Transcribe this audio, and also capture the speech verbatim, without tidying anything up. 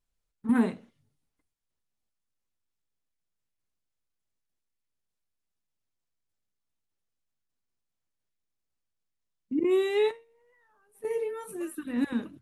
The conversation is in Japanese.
はい。ええ、焦りますね、それ。うん。